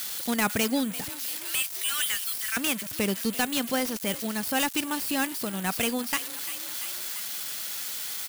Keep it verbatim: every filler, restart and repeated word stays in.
una pregunta. Mezclo las dos herramientas, pero tú también puedes hacer una sola afirmación con una pregunta.